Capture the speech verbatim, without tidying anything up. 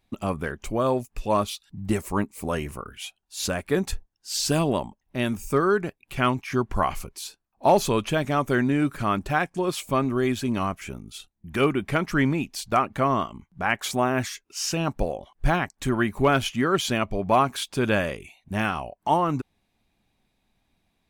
of their twelve plus different flavors. Second, sell them. And third, count your profits. Also, check out their new contactless fundraising options. Go to countrymeats.com backslash sample pack to request your sample box today. Now, on